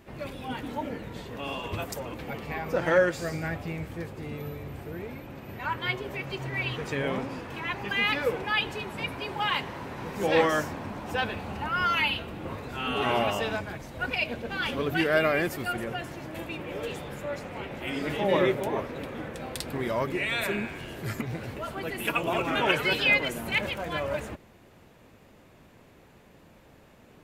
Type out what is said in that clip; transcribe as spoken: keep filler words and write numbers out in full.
Oh, that's fun. A Cadillac it's a hearse from nineteen fifty-three. Not nineteen fifty-three. Two. Cadillac from nineteen fifty-one. Four. Six. Seven. Nine. Uh, oh. Say that next. Okay, fine. Well, if you add our answers together. Ghostbusters movie released the first one. eighty-four. eighty-four. Can we all get yeah. two? What was, like, the, what was the year the second one was?